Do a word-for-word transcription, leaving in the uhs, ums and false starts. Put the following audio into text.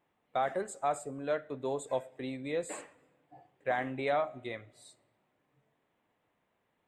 Battles are similar to those of previous Grandia games.